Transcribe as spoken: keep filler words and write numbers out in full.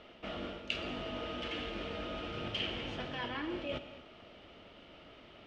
Sekarang